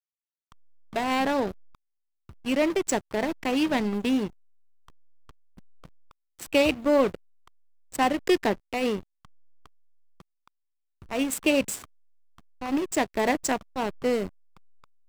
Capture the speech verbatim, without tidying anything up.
பேரோ இரண்டு சக்கர கைவண்டி. ஸ்கேட்போர்டு சறுக்கு கட்டை. ஐஸ் ஸ்கேட்ஸ் தனிச்சக்கர சப்பாத்து.